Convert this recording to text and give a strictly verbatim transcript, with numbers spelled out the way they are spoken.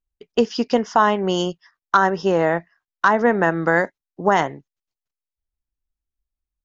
If you can find me, I'm here. I remember when.